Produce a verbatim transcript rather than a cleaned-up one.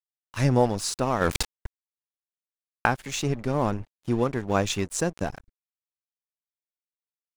I am almost starved." After she had gone, he wondered why she had said that.